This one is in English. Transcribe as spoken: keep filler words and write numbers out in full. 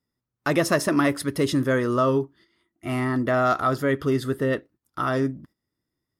I guess I set my expectations very low, and uh, I was very pleased with it. I